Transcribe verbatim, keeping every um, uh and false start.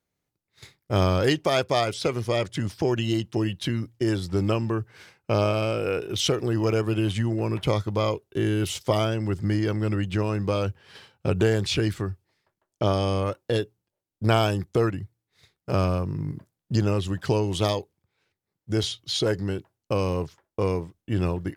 Uh, eight five five, seven five two, four eight four two is the number. Uh, certainly whatever it is you want to talk about is fine with me. I'm going to be joined by uh, Dan Schaefer uh, at nine thirty. Um, you know, as we close out this segment of, of you know, the